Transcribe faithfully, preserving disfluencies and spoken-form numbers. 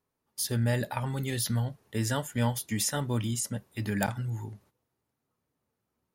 Se mêlent harmonieusement les influences du symbolisme et de l'Art nouveau.